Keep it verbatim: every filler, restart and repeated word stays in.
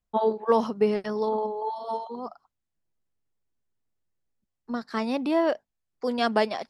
Allah belo. Makanya dia punya banyak